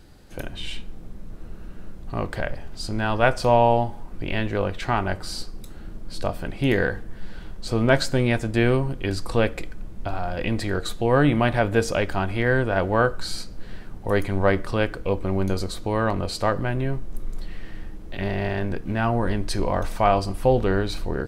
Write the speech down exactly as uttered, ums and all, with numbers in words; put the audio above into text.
Finish. Okay, so now that's all the Andrew Electronics stuff in here. So the next thing you have to do is click uh, into your Explorer. You might have this icon here that works, or you can right click, open Windows Explorer on the Start menu. And now we're into our files and folders for your